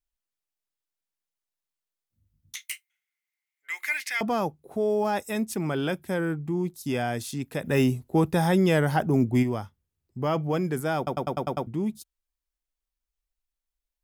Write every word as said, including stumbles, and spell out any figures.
Dokar ta ba kowa ‘yancin mallakar dukiya shi kaɗai ko ta hanyar haɗin gwiwa. Babu wanda za a dukiya.